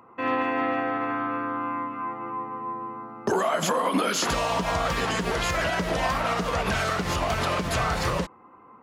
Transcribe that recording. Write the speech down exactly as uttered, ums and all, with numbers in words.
Right from the start, you wish I had water, I never thought to die through.